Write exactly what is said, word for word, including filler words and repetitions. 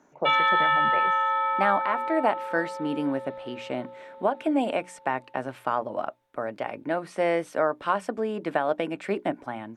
closer to their home base. Now, after that first meeting with a patient, what can they expect as a follow-up or a diagnosis or possibly developing a treatment plan?